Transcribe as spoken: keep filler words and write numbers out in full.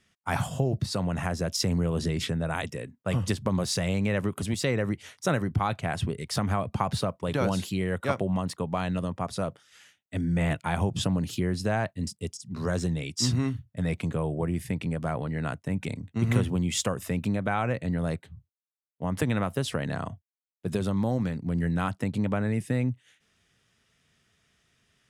I hope someone has that same realization that I did. Like huh. just by saying it every, because we say it every, it's not every podcast. We, it, somehow it pops up like one here, a couple yep. months go by, another one pops up. And man, I hope someone hears that and it resonates mm-hmm. and they can go, what are you thinking about when you're not thinking? Mm-hmm. Because when you start thinking about it and you're like, well, I'm thinking about this right now. But there's a moment when you're not thinking about anything